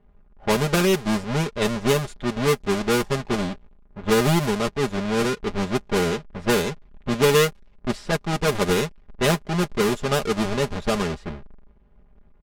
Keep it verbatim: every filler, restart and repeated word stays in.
শনিবাৰে Disney M G M studio পৰিদৰ্শন কৰি জেৰী মোনাকো জুনিয়ৰে অভিযোগ কৰে যে টিগেৰে ইচ্ছাকৃতভাৱে তেওঁক কোনো প্ৰৰোচনা অবিহনে ঘোচা মাৰিছিল।